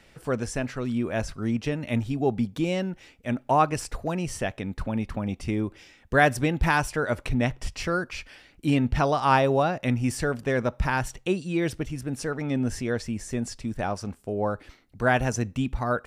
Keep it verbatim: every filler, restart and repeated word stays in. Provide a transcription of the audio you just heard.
for the Central U S region, and he will begin on August twenty-second, twenty twenty-two. Brad's been pastor of Connect Church in Pella, Iowa, and he served there the past eight years, but he's been serving in the C R C since two thousand four. Brad has a deep heart